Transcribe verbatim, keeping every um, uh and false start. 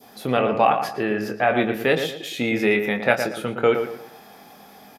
Swim Out of the Box is Abby the Fish. She's a fantastic swim coach.